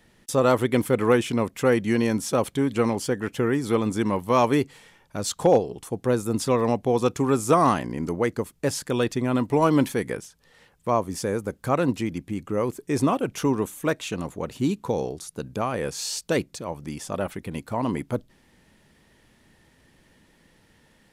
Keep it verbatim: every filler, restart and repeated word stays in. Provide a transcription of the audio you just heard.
South African Federation of Trade Unions, SAFTU, General Secretary Zwelinzima Vavi has called for President Cyril Ramaphosa to resign in the wake of escalating unemployment figures. Vavi says the current G D P growth is not a true reflection of what he calls the dire state of the South African economy, but